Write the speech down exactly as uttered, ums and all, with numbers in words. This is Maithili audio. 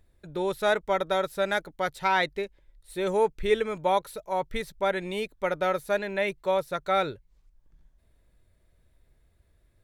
दोसर प्रदर्शनक पछाति, सेहो फिल्म बॉक्स ऑफिस पर नीक प्रदर्शन नहि कऽ सकल।